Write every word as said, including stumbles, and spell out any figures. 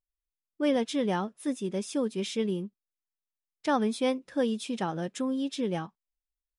为了治疗自己的嗅觉失灵，赵文轩特意去找了中医治疗。